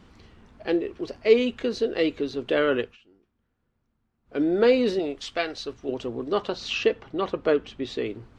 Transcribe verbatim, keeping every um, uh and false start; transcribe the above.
And it was acres and acres of dereliction. Amazing expanse of water, with not a ship, not a boat to be seen.